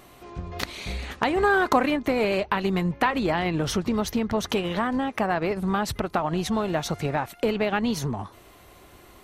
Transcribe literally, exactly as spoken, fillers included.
Hay una corriente alimentaria en los últimos tiempos que gana cada vez más protagonismo en la sociedad, el veganismo.